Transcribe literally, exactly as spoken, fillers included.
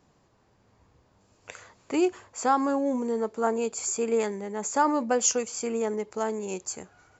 ты самый умный на планете вселенной на самой большой вселенной планете